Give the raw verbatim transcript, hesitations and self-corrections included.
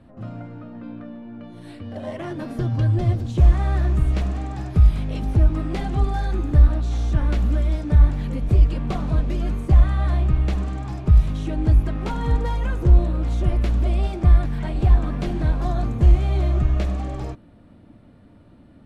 Ранок зупинив час, і в цьому не була наша вина. Ти тільки пообіцяй, що не з тобою не розлучить війна, а я один на один.